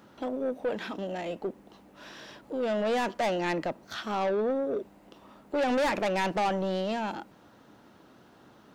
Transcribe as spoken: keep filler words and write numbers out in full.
แล้วกูควรทำไงกูกูยังไม่อยากแต่งงานกับเขากูยังไม่อยากแต่งงานตอนนี้อ่ะ